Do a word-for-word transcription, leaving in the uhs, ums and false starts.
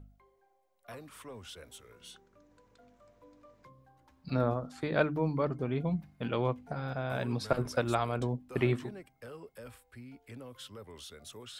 and flow sensors. آه، في ألبوم برضو ليهم اللي هو بتاع المسلسل اللي عملوه The ريفو. Hygienic L F P inox level sensor